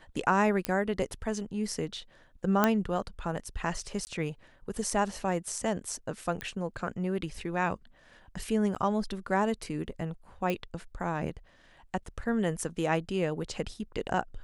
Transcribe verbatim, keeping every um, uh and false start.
The eye regarded its present usage, the mind dwelt upon its past history with a satisfied sense of functional continuity throughout, a feeling almost of gratitude and quite of pride, at the permanence of the idea which had heaped it up